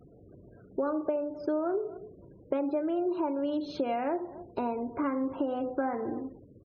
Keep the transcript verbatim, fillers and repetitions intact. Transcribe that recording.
Wong Peng Soon, Benjamin Henry Sheares, and Tan Pae Fearn.